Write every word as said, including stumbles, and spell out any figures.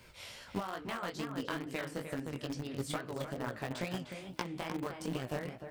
while acknowledging the unfair systems we continue to struggle with in our country, and then work together